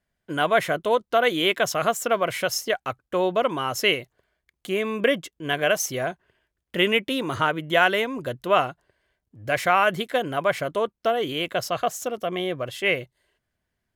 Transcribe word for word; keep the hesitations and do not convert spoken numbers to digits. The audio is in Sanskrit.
नवशतोत्तरएकसहस्रवर्षस्य अक्टोबर् मासे केम्ब्रिड्ज् नगरस्य ट्रिनिटीमहाविद्यालयं गत्वा दशाधिकनवशतोत्तरएकसहस्रतमे वर्षे